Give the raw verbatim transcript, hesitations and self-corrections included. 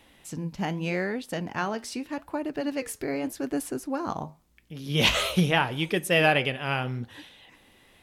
in ten years. And Alex, you've had quite a bit of experience with this as well. Yeah, yeah, you could say that again. Um,